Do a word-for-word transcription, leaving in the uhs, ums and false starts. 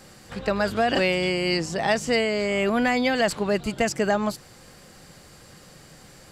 Un poquito más barato. Pues hace un año las cubetitas que damos